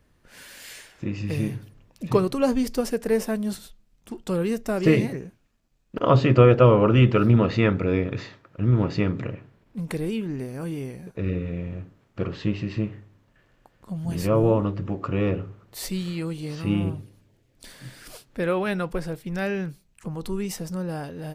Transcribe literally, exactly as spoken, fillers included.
Sí, sí, Eh, sí. y cuando Sí. tú lo has visto hace tres años, tú, todavía está bien Sí. él. No, sí, todavía estaba gordito, el mismo de siempre, de- es el mismo de siempre. Increíble, oye, Eh, pero sí, sí, sí. ¿cómo es, Mirá vos, no? no te puedo creer. Sí, oye, Sí, no. Pero bueno, pues al final, como tú dices, ¿no? La, la,